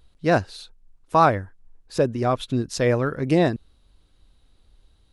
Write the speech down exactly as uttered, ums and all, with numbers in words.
"Yes, fire," said the obstinate sailor again.